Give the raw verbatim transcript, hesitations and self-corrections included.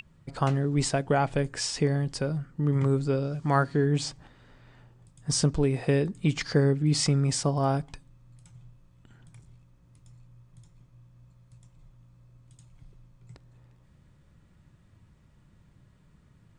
on your reset graphics here to remove the markers, and simply hit each curve you see me select.